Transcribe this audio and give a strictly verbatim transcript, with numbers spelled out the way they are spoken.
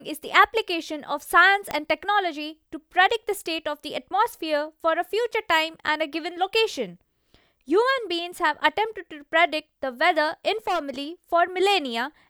is the application of science and technology to predict the state of the atmosphere for a future time and a given location. Human beings have attempted to predict the weather informally for millennia,